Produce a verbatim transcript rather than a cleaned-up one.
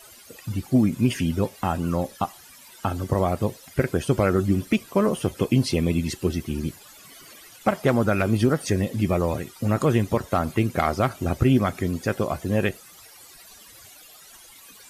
di cui mi fido hanno, hanno provato. Per questo parlerò di un piccolo sottoinsieme di dispositivi. Partiamo dalla misurazione di valori. Una cosa importante in casa, la prima che ho iniziato a tenere